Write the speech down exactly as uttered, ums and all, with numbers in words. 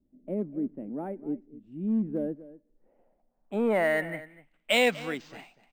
everything, right? It's Jesus in everything.